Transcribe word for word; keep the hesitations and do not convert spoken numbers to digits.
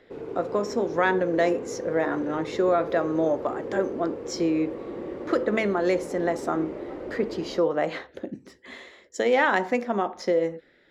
I've got sort of random notes around, and I'm sure I've done more, but I don't want to put them in my list unless I'm pretty sure they happened. So yeah, I think I'm up to